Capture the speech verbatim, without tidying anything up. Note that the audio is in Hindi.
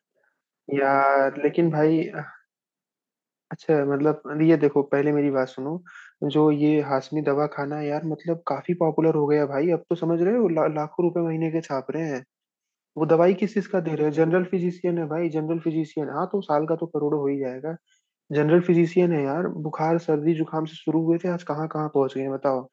यार लेकिन भाई, अच्छा मतलब ये देखो, पहले मेरी बात सुनो। जो ये हाशमी दवा खाना है यार, मतलब काफी पॉपुलर हो गया भाई। अब तो समझ रहे हो, ला, लाखों रुपए महीने के छाप रहे हैं। वो दवाई किस चीज का दे रहे हैं? जनरल फिजिशियन है भाई, जनरल फिजिशियन। हाँ तो साल का तो करोड़ों हो ही जाएगा। जनरल फिजिशियन है यार। बुखार सर्दी जुकाम से शुरू हुए थे, आज कहाँ कहाँ पहुंच गए हैं, बताओ।